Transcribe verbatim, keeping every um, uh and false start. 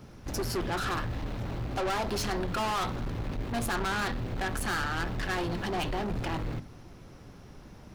สุดๆแล้วค่ะแต่ว่าดิฉันก็ไม่สามารถรักษาใครในแผนกได้เหมือนกัน